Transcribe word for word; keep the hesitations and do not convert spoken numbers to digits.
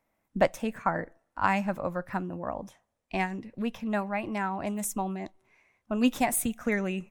But take heart, I have overcome the world. And we can know right now in this moment, when we can't see clearly,